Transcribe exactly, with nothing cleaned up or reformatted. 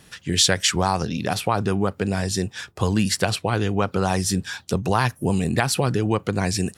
your sexuality. That's why they're weaponizing police. That's why they're weaponizing the black woman. That's why they're weaponizing